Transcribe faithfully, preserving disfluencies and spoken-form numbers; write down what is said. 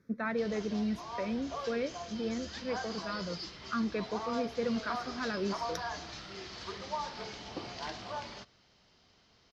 Comentario de Greenspan fue bien recordado, aunque pocos hicieron caso al aviso.